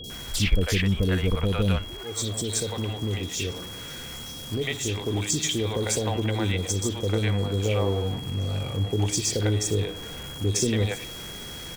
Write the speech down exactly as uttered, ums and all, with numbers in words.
И președintele Gordodon. Să fiți apnut medicii. Medicii, polițiștii, care s-au în prima linie. Ați văzut că avem deja un polițist care este de asemenea